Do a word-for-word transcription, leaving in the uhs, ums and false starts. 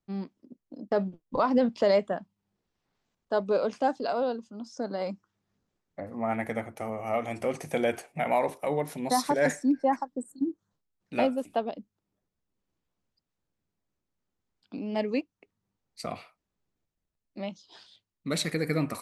مم. طب واحدة من ثلاثة. طب قلتها في الأول ولا في النص ولا ايه؟ ما انا كده كنت هقولها، انت قلت ثلاثة، لا معروف اول في فيها النص في حرف الاخر. السين، فيها حرف السين. لا. عايزة استبعد. النرويج. صح. ماشي. باشا كده كده انت